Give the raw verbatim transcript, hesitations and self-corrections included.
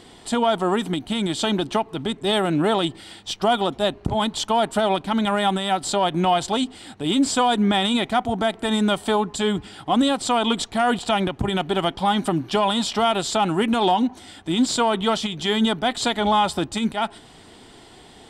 Two over Rhythmic King, who seemed to drop the bit there and really struggle at that point. Sky Traveller coming around the outside nicely. The inside Manning, a couple back then in the field too. On the outside, Luke's Courage starting to put in a bit of a claim from Jolyon. Strata's Son ridden along. The inside Yoshi Junior, back second last the Tinker.